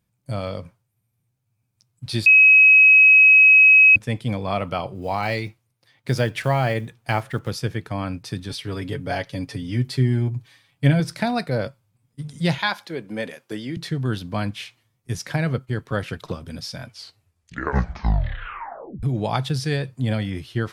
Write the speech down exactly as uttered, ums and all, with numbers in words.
uh, just thinking a lot about why, because I tried after Pacificon to just really get back into YouTube. You know, it's kind of like a, you have to admit it, the YouTubers bunch is kind of a peer pressure club in a sense. Yeah. Who watches it, you know, you hear